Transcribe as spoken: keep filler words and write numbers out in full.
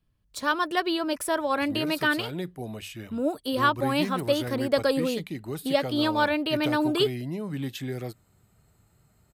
छा मतिलबु इहो मिक्सरु वारंटीअ में कान्हे? मूं इहा पोएं हफ़्ते ई ख़रीद कई हुई। इहा कीअं वारंटीअ में न हूंदी?